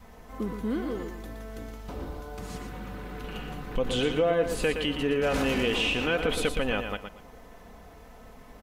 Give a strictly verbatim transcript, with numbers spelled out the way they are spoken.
Поджигает всякие деревянные вещи. Но это все понятно.